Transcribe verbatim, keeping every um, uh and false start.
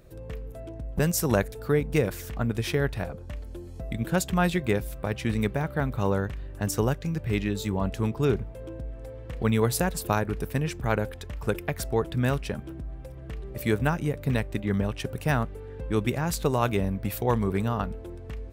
Then select Create GIF under the Share tab. You can customize your GIF by choosing a background color and selecting the pages you want to include. When you are satisfied with the finished product, click Export to MailChimp. If you have not yet connected your MailChimp account, you will be asked to log in before moving on.